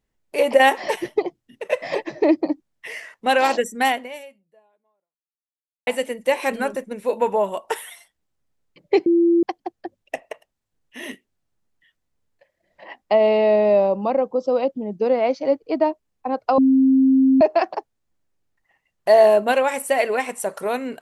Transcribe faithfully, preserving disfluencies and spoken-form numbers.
ايه ده؟ مرة واحدة اسمها ناهد عايزة تنتحر، مم. نطت من فوق باباها. آه مرة كوسة وقعت من الدور العاشر، قالت ايه ده؟ انا اتقوى. آه مرة واحد سأل واحد سكران